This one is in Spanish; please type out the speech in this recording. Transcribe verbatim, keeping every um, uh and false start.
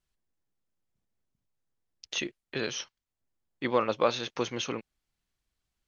Sí, es eso. Y bueno, las bases pues me suelen...